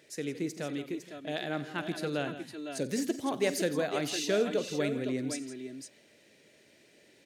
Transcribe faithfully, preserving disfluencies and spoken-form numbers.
Silly, please tell me, uh, and I'm happy to learn. So this is the part of the episode where I show Doctor Wayne Williams